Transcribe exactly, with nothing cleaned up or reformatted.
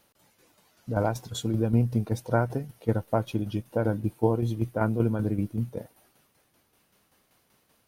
Da lastre solidamente incastrate che era facile gettare al di fuori svitando le madrevite interne.